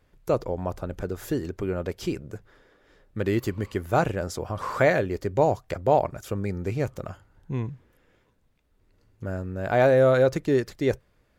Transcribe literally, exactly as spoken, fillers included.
om att han är pedofil på grund av The Kid. Men det är ju typ mycket värre än så. Han stjäl ju tillbaka barnet från myndigheterna. Mm. Men äh, jag, jag tycker, tyckte